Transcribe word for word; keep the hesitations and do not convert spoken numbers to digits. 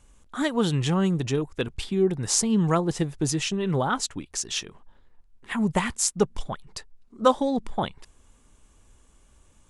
I was enjoying the joke that appeared in the same relative position in last week's issue. Now that's the point. The whole point.